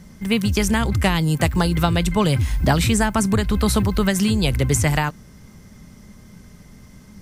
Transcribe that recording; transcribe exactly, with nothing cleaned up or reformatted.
Dvě vítězná utkání, tak mají dva matchboly. Další zápas bude tuto sobotu ve Zlíně, kde by se hrál